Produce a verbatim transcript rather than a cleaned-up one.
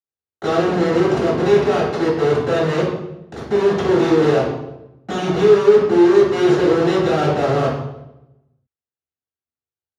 कल मेरे सपने घाट के दोस्तों ने स्कूल छोड़ी हुआ तीजे वो पूरे देश रोने जा रहा।